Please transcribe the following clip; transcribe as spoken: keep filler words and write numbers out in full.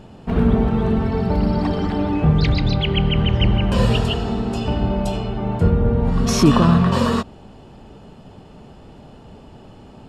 习惯了。